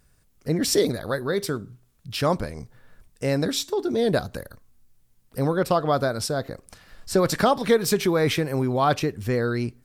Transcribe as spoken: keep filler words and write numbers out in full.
And you're seeing that, right? Rates are jumping and there's still demand out there. And we're going to talk about that in a second. So it's a complicated situation and we watch it very